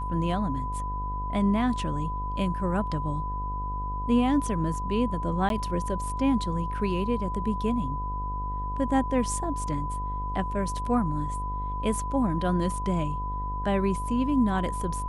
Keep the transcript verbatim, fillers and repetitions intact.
from the elements, and naturally incorruptible? The answer must be that the lights were substantially created at the beginning, but that their substance, at first formless, is formed on this day by receiving not its substantial